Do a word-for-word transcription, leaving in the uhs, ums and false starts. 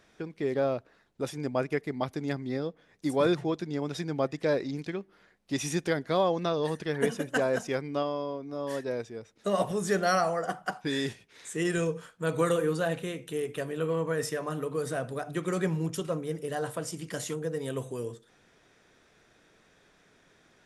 que era la cinemática que más tenías miedo. Igual el juego tenía una cinemática de intro que si se trancaba una, dos o tres veces ya decías, no, no, ya decías. No va a funcionar ahora. Sí, Sí, no, me acuerdo, y vos sabes que, que, que a mí lo que me parecía más loco de esa época, yo creo que mucho también era la falsificación que tenían los juegos.